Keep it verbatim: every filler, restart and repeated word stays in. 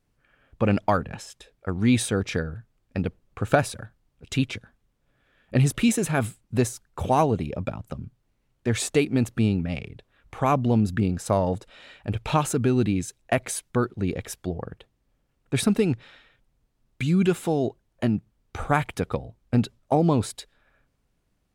but an artist, a researcher, and a professor, a teacher. And his pieces have this quality about them. They're statements being made, problems being solved, and possibilities expertly explored. There's something beautiful and practical and almost